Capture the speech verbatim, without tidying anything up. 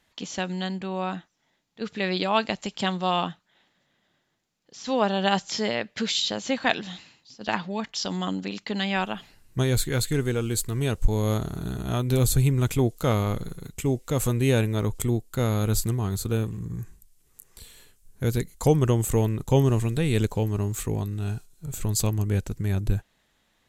i sömnen, då, då upplever jag att det kan vara svårare att pusha sig själv så där hårt som man vill kunna göra. Men jag, jag skulle vilja lyssna mer på, ja, det är så himla kloka kloka funderingar och kloka resonemang, så det, jag vet inte, kommer de från kommer de från dig eller kommer de från från samarbetet med